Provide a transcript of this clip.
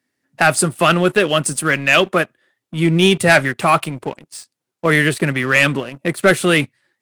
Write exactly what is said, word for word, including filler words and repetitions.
have some fun with it once it's written out, but you need to have your talking points or you're just going to be rambling, especially